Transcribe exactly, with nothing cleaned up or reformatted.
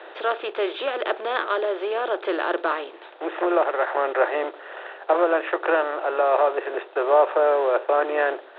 تراث تشجيع الأبناء على زيارة الأربعين. بسم الله الرحمن الرحيم. أولا شكرا على هذه الاستضافة، وثانيا